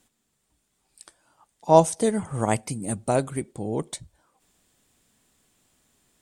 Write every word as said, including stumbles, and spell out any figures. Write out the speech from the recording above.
After writing a bug report,